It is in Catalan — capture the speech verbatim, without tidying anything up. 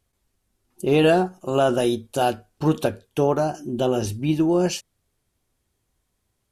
Era la deïtat protectora de les vídues